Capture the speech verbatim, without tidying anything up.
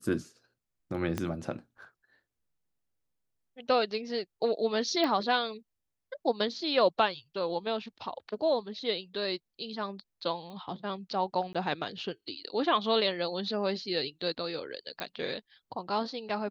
这我们也是蛮惨的。都已经是我我们系好像我们系也有办营队，我没有去跑，不过我们系的营队印象中好像招工的还蛮顺利的。我想说连人文社会系的营队都有人的感觉，广告系应该会